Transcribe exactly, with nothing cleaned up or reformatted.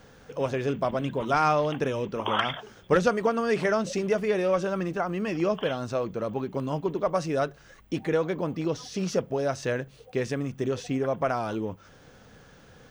o hacerse el Papa Nicolau, entre otros, ¿verdad? Por eso a mí cuando me dijeron Cintia Figueiredo va a ser la ministra, a mí me dio esperanza, doctora, porque conozco tu capacidad y creo que contigo sí se puede hacer que ese ministerio sirva para algo.